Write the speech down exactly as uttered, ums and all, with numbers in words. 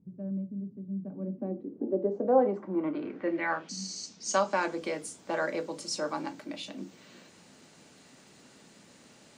They're making decisions that would affect the disabilities community, then there are self-advocates that are able to serve on that commission.